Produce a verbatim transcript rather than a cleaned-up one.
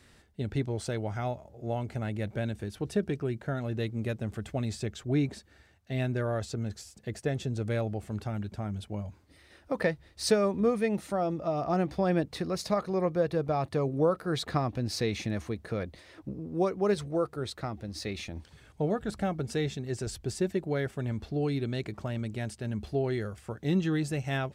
you know, people say, well, how long can I get benefits? Well, typically, currently, they can get them for twenty-six weeks, and there are some ex- extensions available from time to time as well. Okay, so moving from uh, unemployment to, let's talk a little bit about uh, workers' compensation, if we could. What What is workers' compensation? Well, workers' compensation is a specific way for an employee to make a claim against an employer for injuries they have